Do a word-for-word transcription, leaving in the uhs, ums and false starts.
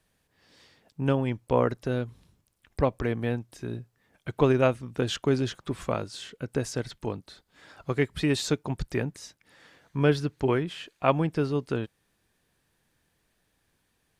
não importa propriamente a qualidade das coisas que tu fazes, até certo ponto. Ok, que precisas ser competente, mas depois há muitas outras